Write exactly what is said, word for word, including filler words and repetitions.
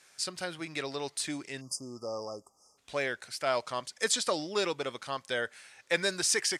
sometimes we can get a little too into the like player style comps. It's just a little bit of a comp there. And then the six six